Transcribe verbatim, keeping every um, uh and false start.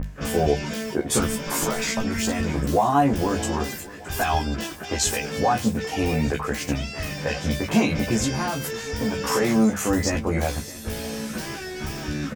Full sort of fresh understanding of why Wordsworth found his faith, why he became the Christian that he became. Because you have, in the Prelude, for example, you have